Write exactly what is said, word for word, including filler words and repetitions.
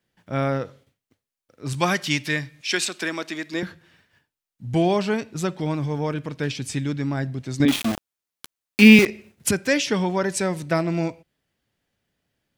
е, збагатіти, щось отримати від них. Божий закон говорить про те, що ці люди мають бути знищені. І це те, що говориться в даному